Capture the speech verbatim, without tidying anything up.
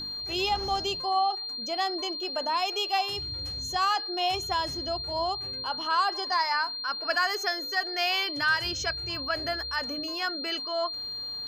PM Modi को जन्मदिन की बधाई दी गई, साथ में सांसदों को आभार जताया। आपको बता दें, संसद ने नारी शक्ति वंदन अधिनियम बिल को